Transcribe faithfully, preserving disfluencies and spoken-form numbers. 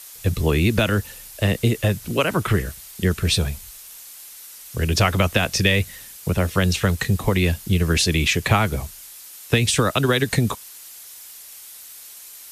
employee, better uh, at whatever career you're pursuing. We're going to talk about that today with our friends from Concordia University, Chicago. Thanks to our underwriter, Concordia.